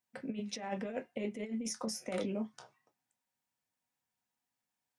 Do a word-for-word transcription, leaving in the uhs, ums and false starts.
Mick Jagger ed Elvis Costello.